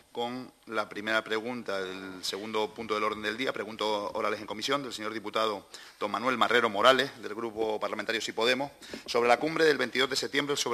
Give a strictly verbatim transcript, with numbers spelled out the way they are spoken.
Con la primera pregunta del segundo punto del orden del día, preguntas orales en comisión del señor diputado don Manuel Marrero Morales, del Grupo Parlamentario Sí Podemos, sobre la cumbre del veintidós de septiembre sobre